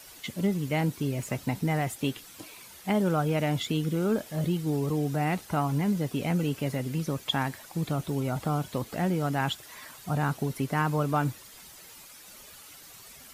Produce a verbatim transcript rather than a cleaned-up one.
és röviden té eszeknek nevezték. Erről a jelenségről Rigó Róbert, a Nemzeti Emlékezet Bizottság kutatója tartott előadást a Rákóczi táborban.